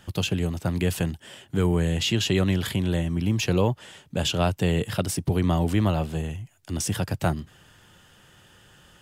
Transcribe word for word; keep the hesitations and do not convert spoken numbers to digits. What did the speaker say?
אותו של יונתן גפן, והוא שיר שיוני הלחין למילים שלו, בהשראת אחד הסיפורים האהובים עליו, הנסיך הקטן.